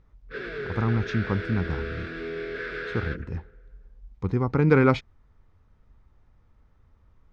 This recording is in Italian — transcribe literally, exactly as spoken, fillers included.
Avrà una cinquantina d'anni. Sorride. Poteva prendere la